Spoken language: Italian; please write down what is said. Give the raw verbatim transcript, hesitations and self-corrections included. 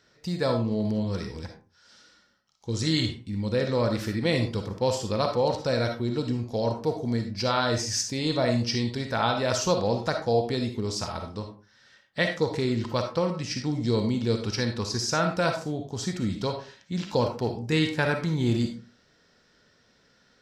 da un uomo onorevole. Così il modello a riferimento proposto dalla Porta era quello di un corpo come già esisteva in centro Italia, a sua volta copia di quello sardo. Ecco che il quattordici luglio milleottocentosessanta fu costituito il Corpo dei Carabinieri